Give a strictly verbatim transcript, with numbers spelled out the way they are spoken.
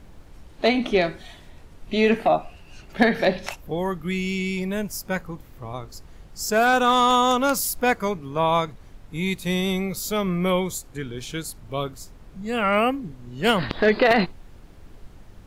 Thank you. Beautiful. Perfect. Four green and speckled frogs sat on a speckled log, eating some most delicious bugs. Yum, yum. Okay.